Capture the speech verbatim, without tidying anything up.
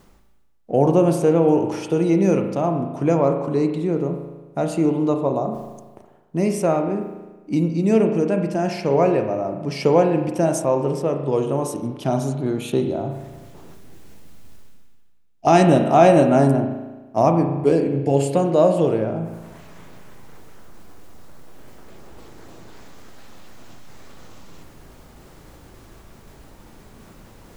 Orada mesela o kuşları yeniyorum, tamam mı? Kule var, kuleye gidiyorum. Her şey yolunda falan. Neyse abi, in, iniyorum kuleden, bir tane şövalye var abi. Bu şövalyenin bir tane saldırısı var. Dojlaması imkansız gibi bir şey ya. Aynen, aynen, aynen. Abi be, boss'tan daha zor ya.